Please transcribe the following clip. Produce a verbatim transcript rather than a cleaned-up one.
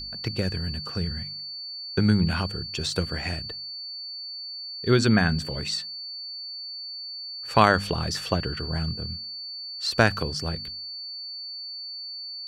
together in a clearing. The moon hovered just overhead. It was a man's voice. Fireflies fluttered around them, speckles like